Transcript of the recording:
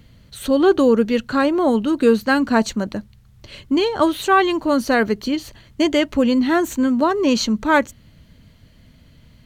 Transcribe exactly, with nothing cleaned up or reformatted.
sola doğru bir kayma olduğu gözden kaçmadı. Ne Australian Conservatives ne de Pauline Hanson'ın One Nation Party